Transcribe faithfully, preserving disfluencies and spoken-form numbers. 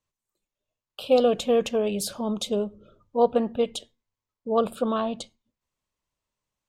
Kalo Territory is home to open-pit wolframite.